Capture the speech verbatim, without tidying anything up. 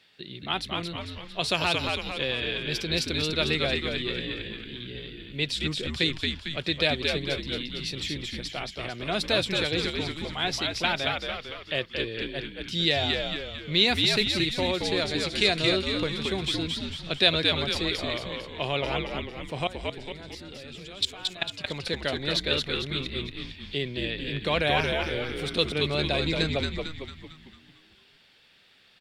i marts måned, og så har du øh, næste næste møde, der ligger ikke i, i midt slut april, og det er der, vi tænker, at de, de sandsynligt kan starte det her. Men også der synes jeg, at risikoen for mig at se klart er, at, øh, at de er mere forsigtige i forhold til at risikere noget på inflationssiden, og dermed kommer til at, at holde renten for højt i den her tid. Og jeg synes også, at de kommer til at gøre mere skade på økonomien, end, end, end godt er, øh, forstået på den måde, der i virkeligheden var